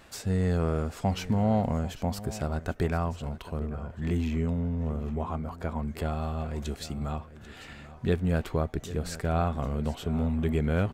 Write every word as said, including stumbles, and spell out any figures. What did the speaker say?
C'est euh, franchement, euh, je pense que ça va taper large entre euh, Légion, euh, Warhammer quarante K, Age of Sigmar. Bienvenue à toi, petit Oscar, euh, dans ce monde de gamers.